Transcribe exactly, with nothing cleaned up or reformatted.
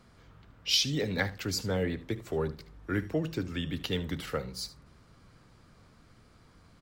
She and actress Mary Pickford reportedly became good friends.